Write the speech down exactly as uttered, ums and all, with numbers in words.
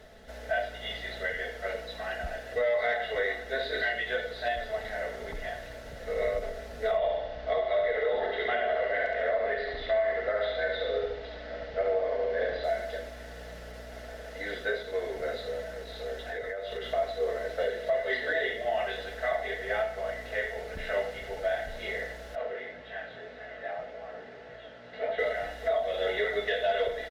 That's the easiest way to get presents, mine. Well, actually, this is going to be just the same as one kind over the weekend. Uh, no, I'll, I'll get it over to you. I know, man. You know, there's some strong introduction there, so that no one on the inside can use this move as a, as anything else responsibility. What we really want is a copy of the outgoing cable to show people back here. Nobody even chances any doubt. That's right. No, but uh, you would get that over.